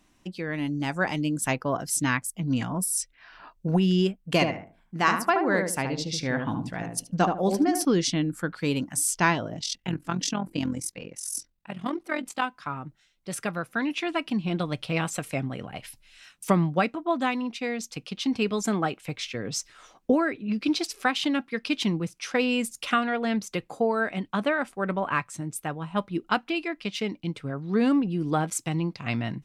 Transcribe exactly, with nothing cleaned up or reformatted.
Like you're in a never-ending cycle of snacks and meals. We get it. That's why we're excited to share Home Threads, the ultimate solution for creating a stylish and functional family space. At home threads dot com, discover furniture that can handle the chaos of family life. From wipeable dining chairs to kitchen tables and light fixtures. Or you can just freshen up your kitchen with trays, counter lamps, decor, and other affordable accents that will help you update your kitchen into a room you love spending time in.